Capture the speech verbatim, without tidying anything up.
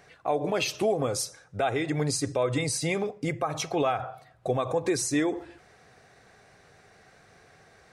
algumas turmas da rede municipal de ensino e particular, como aconteceu